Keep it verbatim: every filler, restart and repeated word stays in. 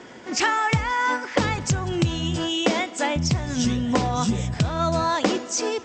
超人海中你也在沉默，和我一起。